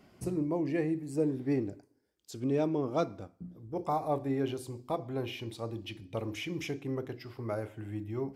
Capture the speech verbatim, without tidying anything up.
الموجة بزاف البناء تبنيها من غدا بقعة أرضية جات مقابلة للشمس، غادي تجيك الدار مشمشة كما كتشوفوا معايا في الفيديو.